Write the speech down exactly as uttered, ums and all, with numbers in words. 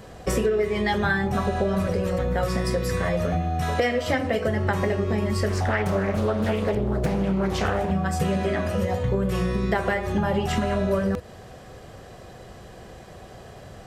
Siguro within a month, makukuha mo din yung one thousand subscriber. Pero syempre, kung nagpapalago kayo ng subscriber, huwag na rin kalimutan yung watch-hour nyo kasi yun din ang mahirap kunin. Dapat ma-reach mo yung goal ng